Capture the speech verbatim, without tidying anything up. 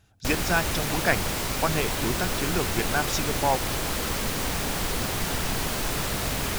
diễn ra trong bối cảnh quan hệ đối tác chiến lược Việt Nam-Singapore